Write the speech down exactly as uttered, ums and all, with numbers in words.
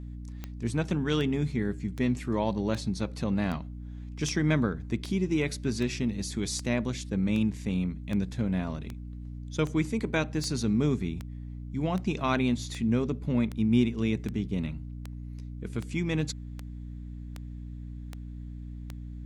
There's nothing really new here if you've been through all the lessons up till now. Just remember, the key to the exposition is to establish the main theme and the tonality. So if we think about this as a movie, you want the audience to know the point immediately at the beginning. If a few minutes